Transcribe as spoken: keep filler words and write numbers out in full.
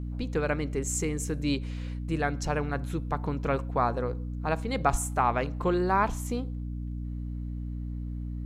capito veramente il senso di, di lanciare una zuppa contro il quadro. Alla fine bastava incollarsi